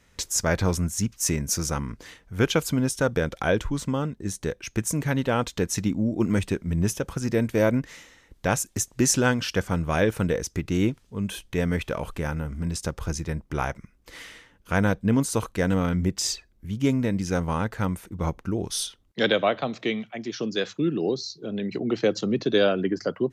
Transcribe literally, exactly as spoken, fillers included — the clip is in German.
zweitausendsiebzehn zusammen. Wirtschaftsminister Bernd Althusmann ist der Spitzenkandidat der C D U und möchte Ministerpräsident werden. Das ist bislang Stefan Weil von der S P D und der möchte auch gerne Ministerpräsident bleiben. Reinhard, nimm uns doch gerne mal mit. Wie ging denn dieser Wahlkampf überhaupt los? Ja, der Wahlkampf ging eigentlich schon sehr früh los, nämlich ungefähr zur Mitte der Legislatur.